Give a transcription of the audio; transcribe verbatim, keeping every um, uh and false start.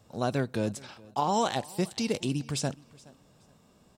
leather goods, all at fifty to eighty percent